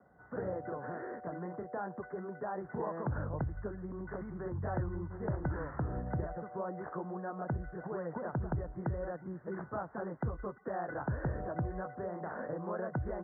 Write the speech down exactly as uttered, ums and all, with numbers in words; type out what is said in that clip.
Freddo, talmente tanto che mi dà il fuoco. Ho visto il limite diventare un incendio. Piazzo fogli come una matrice questa. Studiati le radici, ripassa le sottoterra. Dammi una benda, emorragia